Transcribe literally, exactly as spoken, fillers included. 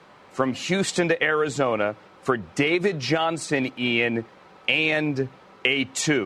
from Houston to Arizona for David Johnson, Ian, and a two.